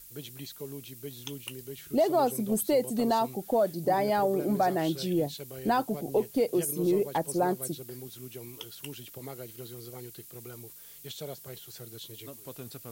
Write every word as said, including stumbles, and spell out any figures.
Lagos bụ steeti dị n'akụkụ ọdịda anyanwụ mba Naịjirịa, n'akụkụ oke osimiri Atlantic. Po tym, co pan